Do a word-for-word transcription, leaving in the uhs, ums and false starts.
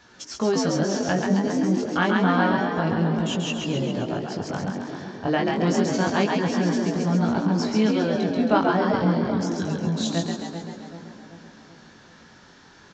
Größeres als mindestens einmal bei Olympischen Spielen dabei zu sein. Allein die Größe des Ereignisses, die besondere Atmosphäre, die überall in den Austragungsstätten